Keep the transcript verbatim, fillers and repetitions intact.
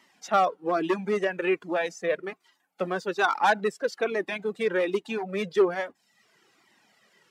अच्छा वॉल्यूम भी जनरेट हुआ इस शेयर में, तो मैं सोचा आज डिस्कस कर लेते हैं, क्योंकि रैली की उम्मीद जो है